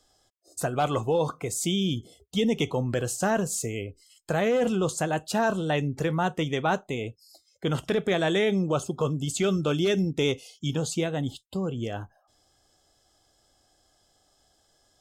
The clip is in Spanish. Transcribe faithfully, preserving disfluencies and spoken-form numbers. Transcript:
Salvar los bosques, sí, tiene que conversarse, traerlos a la charla entre mate y debate, que nos trepe a la lengua su condición doliente y no se hagan historia